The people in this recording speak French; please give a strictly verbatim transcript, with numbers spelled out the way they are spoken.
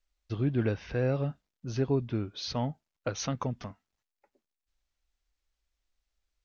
Rue de la Fère, zéro deux, cent à Saint-Quentin